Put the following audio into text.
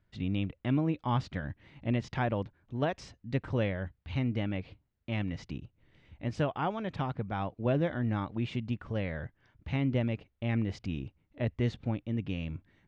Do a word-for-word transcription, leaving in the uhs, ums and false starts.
named Emily Oster, and it's titled, Let's Declare Pandemic Amnesty. And so I want to talk about whether or not we should declare pandemic amnesty at this point in the game